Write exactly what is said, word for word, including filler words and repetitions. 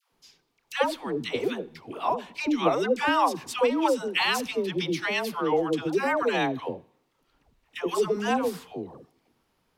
That's where David, well, he drew on the palace, so he wasn't asking to be transferred over to the tabernacle. It was a metaphor.